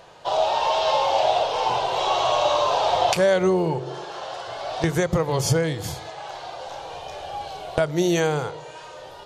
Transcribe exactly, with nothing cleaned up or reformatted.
Quero dizer para vocês da minha